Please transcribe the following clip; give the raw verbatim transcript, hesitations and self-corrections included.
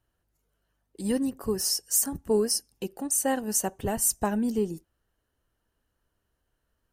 Ionikos s'impose et conserve sa place parmi l'élite.